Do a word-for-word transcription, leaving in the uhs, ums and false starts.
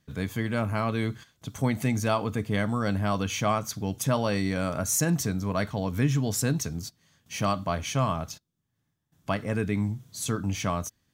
They figured out how to, to point things out with the camera and how the shots will tell a, uh, a sentence, what I call a visual sentence, shot by shot, by editing certain shots.